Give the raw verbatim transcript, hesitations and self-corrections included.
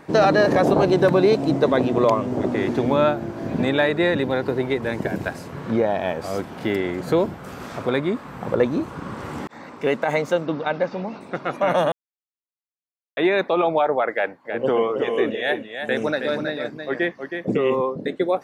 Kita ada customer kita beli, kita bagi peluang. Okey, cuma nilai dia lima ratus ringgit dan ke atas. Yes. Okey. So, apa lagi? Apa lagi? Kereta Handsome tunggu anda semua. Saya tolong war-warkan kan untuk kereta ni eh. Saya pun nak join sebenarnya. Okey, okey. So, thank you bos.